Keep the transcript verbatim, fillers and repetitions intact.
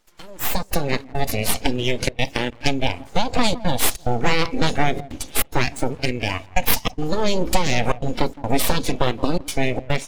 Satellite orders in U K and India. They play host to rare migrant threats from India. It's annoying diary recited by Bontry with